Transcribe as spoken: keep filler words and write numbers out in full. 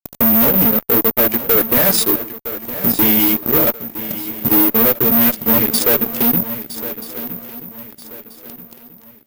ammonia or hydrochloric acid, the what? The molecular mass of one is seventeen.